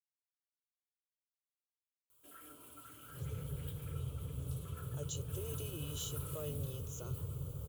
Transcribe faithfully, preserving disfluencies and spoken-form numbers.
а четыре ищет больница